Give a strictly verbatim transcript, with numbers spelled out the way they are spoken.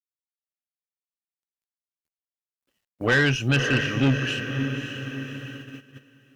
Where's Missus Luke's?